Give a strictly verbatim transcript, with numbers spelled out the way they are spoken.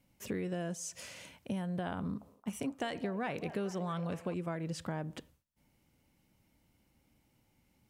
through this. And um, I think that you're right. It goes along with what you've already described